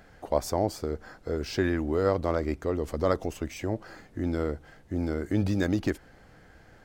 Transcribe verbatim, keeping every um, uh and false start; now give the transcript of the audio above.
croissance euh, chez les loueurs, dans l'agricole, enfin dans la construction, une, une, une dynamique.